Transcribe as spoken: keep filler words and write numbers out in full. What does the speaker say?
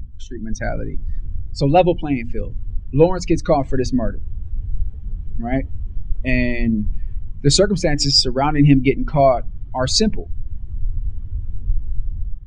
street mentality. So level playing field. Lawrence gets caught for this murder, right? And the circumstances surrounding him getting caught are simple.